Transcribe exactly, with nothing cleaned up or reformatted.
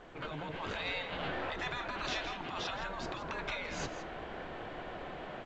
מקומות בחיים. הייתי בעמדת השידור, פרשת ינוס פרטקיס.